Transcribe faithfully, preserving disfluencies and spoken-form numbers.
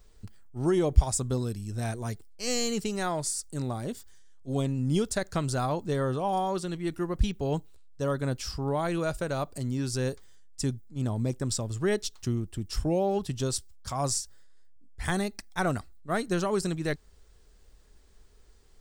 real possibility that, like anything else in life, when new tech comes out, there's always going to be a group of people that are going to try to F it up and use it to, you know, make themselves rich, to to troll, to just cause panic. I don't know, right? There's always going to be that.